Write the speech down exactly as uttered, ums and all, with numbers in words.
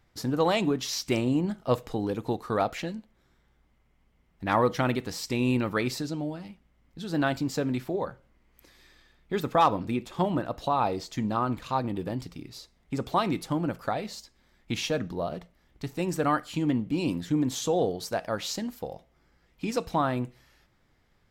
listen to the language, stain of political corruption. And now we're trying to get the stain of racism away. This was in nineteen seventy-four. Here's the problem. The atonement applies to non-cognitive entities. He's applying the atonement of Christ. He shed blood to things that aren't human beings, human souls that are sinful. He's applying